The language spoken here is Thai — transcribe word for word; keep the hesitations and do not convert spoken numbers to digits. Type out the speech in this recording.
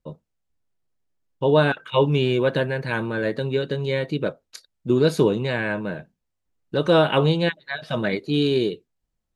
เพราะว่าเขามีวัฒนธรรมอะไรตั้งเยอะตั้งแยะที่แบบดูแล้วสวยงามอ่ะแล้วก็เอาง่ายๆนะสมัยที่